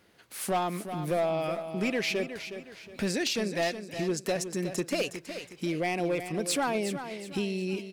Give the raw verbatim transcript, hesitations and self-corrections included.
from the leadership position that he was destined to take. He ran away from Mitzrayim. He